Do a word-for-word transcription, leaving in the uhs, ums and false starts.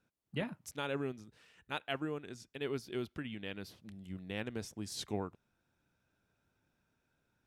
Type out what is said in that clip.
Yeah, it's not everyone's. Not everyone is, and it was it was pretty unanimous, unanimously scored.